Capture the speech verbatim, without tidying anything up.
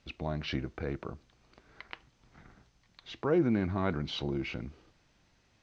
this blank sheet of paper. Spray the ninhydrin solution